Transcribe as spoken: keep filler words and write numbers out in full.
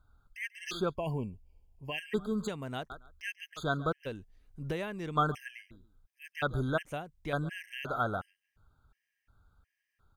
दृश्य पाहून वाल्मिकींच्या मनात पक्ष्यांबद्दल दया निर्माण झाली. त्या भिल्लाचा त्यांना आला.